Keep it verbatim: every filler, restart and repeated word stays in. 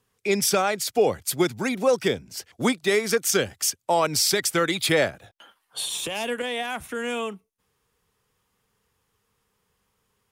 Inside Sports with Reed Wilkins. Weekdays at six on six thirty C H E D. Saturday afternoon.